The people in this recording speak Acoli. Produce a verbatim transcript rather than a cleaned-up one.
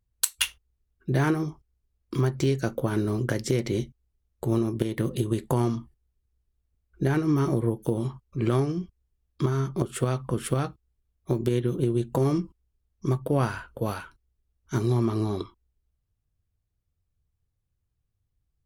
Dano ma tye ka kwano gaceti kun obedo i wi kom dano ma oruko long ma ocwak ocwak obedo i wi kom makwar kwar angom angom.